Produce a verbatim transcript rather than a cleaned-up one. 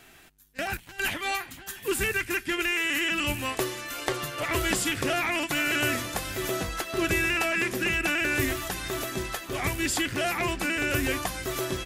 يا الحما وزيدك ركب لي الغمة وعمي الشيخ عومي وديري رايك ديري وعمي الشيخ عومي